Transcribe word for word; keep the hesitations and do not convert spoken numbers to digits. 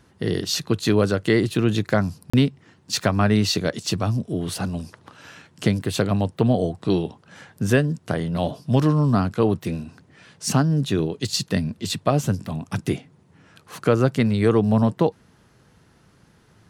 えー、しこちわじゃけいちる時間に近まり石が一番多さの検挙者が最も多く、全体のムルヌナーカウティン さんじゅういちてんいちパーセント あって、深酒によるものと